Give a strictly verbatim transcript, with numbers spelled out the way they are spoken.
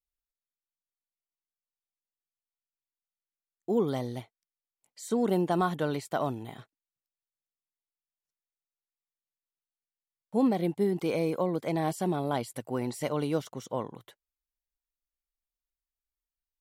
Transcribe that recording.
Ullelle. Suurinta mahdollista onnea. Hummerin pyynti ei ollut enää samanlaista kuin se oli joskus ollut.